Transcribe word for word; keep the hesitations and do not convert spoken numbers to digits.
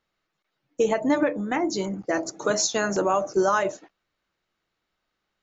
He had never imagined that questions about life